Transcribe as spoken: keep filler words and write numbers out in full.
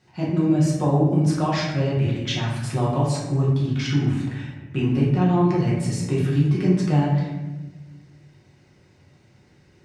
hat nur das Bau- und das Gastgewerbe ihre Geschäftslage als gut eingestuft. Beim Detailhandel hat es befriedigend gegeben.